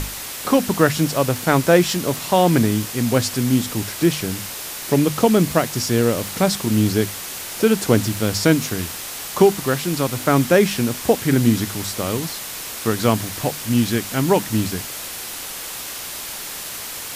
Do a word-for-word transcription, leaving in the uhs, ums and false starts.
Chord progressions are the foundation of harmony in Western musical tradition, from the common practice era of classical music to the twenty-first century. Chord progressions are the foundation of popular musical styles, for example pop music and rock music.